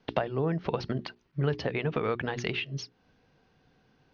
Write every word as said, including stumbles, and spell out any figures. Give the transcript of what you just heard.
by law enforcement, military and other organizations.